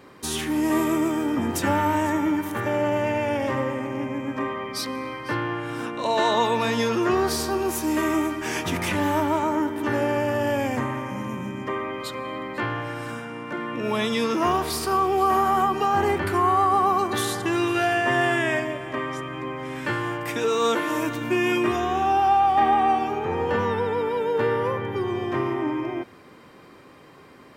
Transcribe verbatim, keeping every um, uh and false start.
When you love someone but it goes to waste, could it be wrong?